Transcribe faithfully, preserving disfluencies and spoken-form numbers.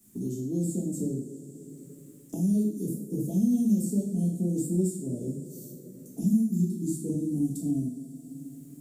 There's a real sense of, I, if, if I have set my course this way, I don't need to be spending my time